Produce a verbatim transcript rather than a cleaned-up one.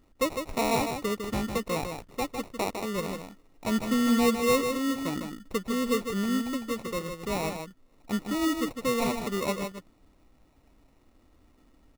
This pair did consider Secretary Elliot, and seeing no great reason to view his diminutive visitor with dread, and feeling his curiosity over